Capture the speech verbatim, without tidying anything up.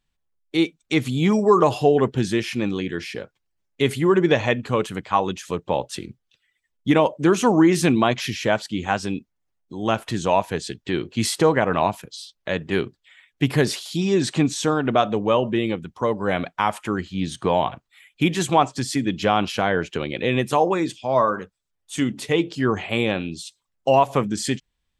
if you were to hold a position in leadership, if you were to be the head coach of a college football team, you know, there's a reason Mike Krzyzewski hasn't left his office at Duke. He's still got an office at Duke because he is concerned about the well-being of the program after he's gone. He just wants to see the Jon Scheyers doing it. And it's always hard to take your hands off of the situation